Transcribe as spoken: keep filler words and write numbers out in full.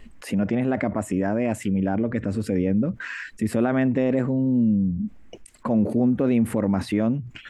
si no tienes la capacidad de asimilar lo que está sucediendo, si solamente eres un conjunto de información